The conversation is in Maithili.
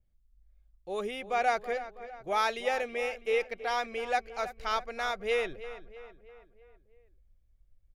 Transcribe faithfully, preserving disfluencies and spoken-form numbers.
ओही बरख ग्वालियरमे एक टा मिलक स्थापना भेल।